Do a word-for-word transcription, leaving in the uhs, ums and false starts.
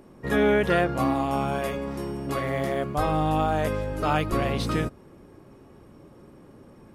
Good am I, where by thy grace to